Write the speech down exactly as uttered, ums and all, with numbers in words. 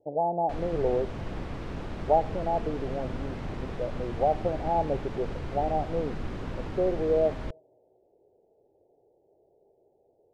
So why not me, Lord? Why can't I be the one used to meet that need? Why can't I make a difference? Why not me? Instead we ask,